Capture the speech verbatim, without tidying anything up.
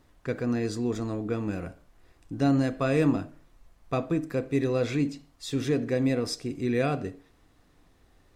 как она изложена у Гомера. Данная поэма – попытка переложить сюжет гомеровской Илиады